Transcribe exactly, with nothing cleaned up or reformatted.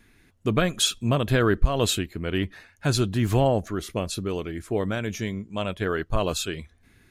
The bank's Monetary Policy Committee has a devolved responsibility for managing monetary policy.